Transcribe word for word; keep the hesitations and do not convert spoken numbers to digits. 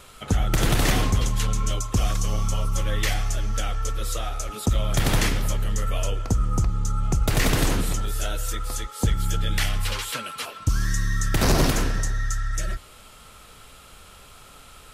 I can't do the tongue, no plot, throw them off for the yacht and dock with the side of the skull hanging in the fucking river. Oh, suicide six six six fifty-nine, so cynical.